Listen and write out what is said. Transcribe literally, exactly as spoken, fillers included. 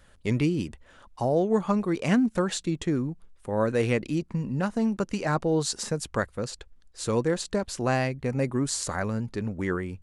Indeed, all were hungry and thirsty too, for they had eaten nothing but the apples since breakfast, so their steps lagged and they grew silent and weary,